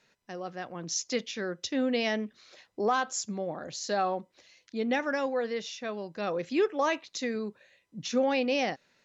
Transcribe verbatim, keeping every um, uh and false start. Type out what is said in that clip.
I love that one. Stitcher, TuneIn, lots more. So you never know where this show will go. If you'd like to join in